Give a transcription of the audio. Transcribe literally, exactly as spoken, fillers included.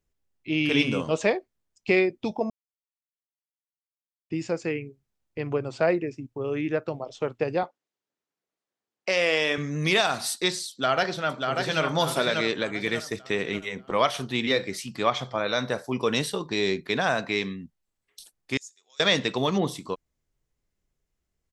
Qué Y no lindo. sé, que tú como cotizas en, en Buenos Aires y puedo ir a tomar suerte allá. Eh, mirá, es, la verdad que es una La verdad que es profesión una, la verdad hermosa que es la una, que, la la que verdad que es querés una, este, eh, probar. Yo te diría que sí, que vayas para adelante a full con eso, que, que nada, que, que es, obviamente, como el músico.